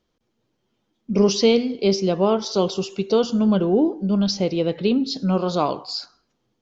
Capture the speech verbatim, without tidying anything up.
Russell és llavors el sospitós número u d'una sèrie de crims no resolts.